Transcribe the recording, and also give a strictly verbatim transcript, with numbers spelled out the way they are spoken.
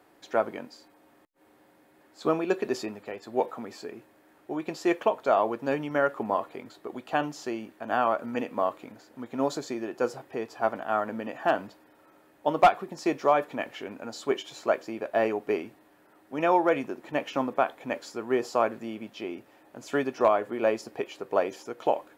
extravagance. So when we look at this indicator, what can we see? Well, we can see a clock dial with no numerical markings, but we can see an hour and minute markings, and we can also see that it does appear to have an hour and a minute hand. On the back we can see a drive connection and a switch to select either A or B. We know already that the connection on the back connects to the rear side of the E V G, and through the drive relays the pitch of the blades to the clock.